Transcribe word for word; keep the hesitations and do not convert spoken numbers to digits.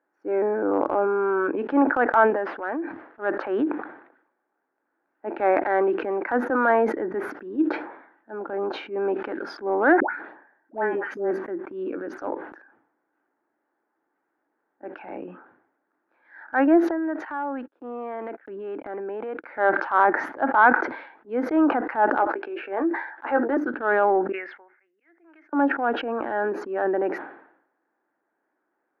So um, you can click on this one, rotate. Okay, and you can customize the speed. I'm going to make it slower. And this is the result. Okay. I guess and that's how we can create animated curved text effect using CapCut application. I hope this tutorial will be useful for you. Thank you so much for watching and see you on the next